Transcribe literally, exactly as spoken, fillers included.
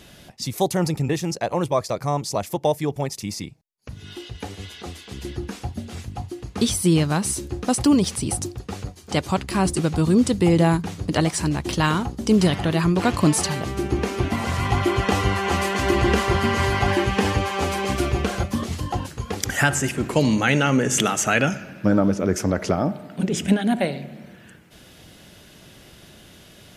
See full terms and conditions at ownersbox.com slash footballfuelpoints.tc. Ich sehe was, was du nicht siehst. Der Podcast über berühmte Bilder mit Alexander Klar, dem Direktor der Hamburger Kunsthalle. Herzlich willkommen. Mein Name ist Lars Heider. Mein Name ist Alexander Klar. Und ich bin Annabelle.